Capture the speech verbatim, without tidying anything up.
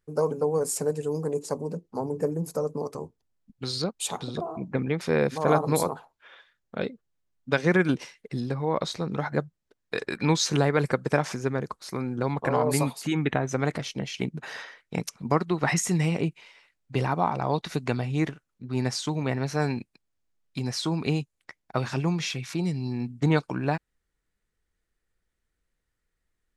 الدوري اللي هو السنة دي اللي ممكن يكسبوه ده، ما هم متجلين في ثلاث نقط أهو. بالظبط مش حق بالظبط بقى. متجاملين في في الله ثلاث أعلم نقط بصراحة. اي. ده غير ال- اللي هو اصلا راح جاب نص اللعيبه اللي كانت بتلعب في الزمالك اصلا، اللي هم كانوا اه عاملين صح صح. التيم بتاع الزمالك ألفين وعشرين ده. يعني برضو بحس ان هي ايه، بيلعبوا على عواطف الجماهير وينسوهم، يعني مثلا ينسوهم ايه، او يخلوهم مش شايفين ان الدنيا كلها